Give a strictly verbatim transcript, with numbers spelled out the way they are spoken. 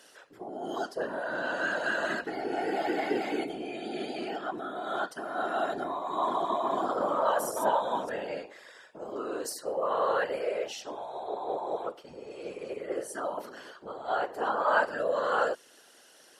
Bénir maintenant assemblée, reçois les chants qu'ils offrent à ta gloire.